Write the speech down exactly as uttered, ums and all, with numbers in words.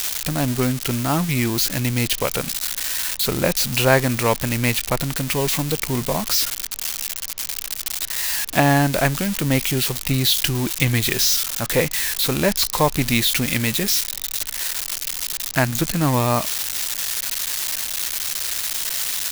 and I'm going to now use an image button. So let's drag and drop an image button control from the toolbox, and I'm going to make use of these two images. Okay, so let's copy these two images, and within our